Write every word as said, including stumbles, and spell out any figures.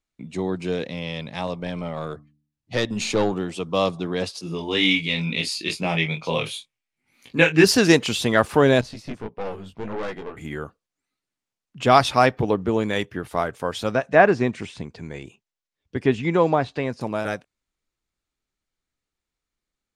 Georgia and Alabama are head and shoulders above the rest of the league, and it's it's not even close. Now, this is interesting. Our friend S E C Football, who's been a regular here, Josh Heupel or Billy Napier fired first. So that, that is interesting to me because you know my stance on that. I,